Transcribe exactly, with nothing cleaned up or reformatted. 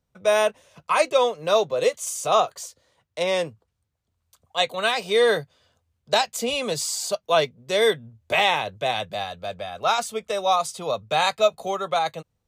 bad? I don't know, but it sucks. And like when I hear that team is so, like they're bad, bad, bad, bad, bad. Last week they lost to a backup quarterback, and